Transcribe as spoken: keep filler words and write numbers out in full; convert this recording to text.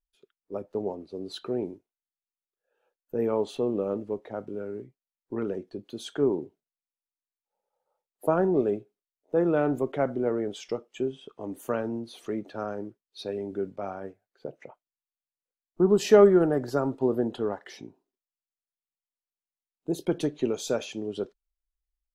like the ones on the screen. They also learn vocabulary related to school. Finally, they learn vocabulary and structures on friends, free time, saying goodbye, et cetera. We will show you an example of interaction. This particular session was a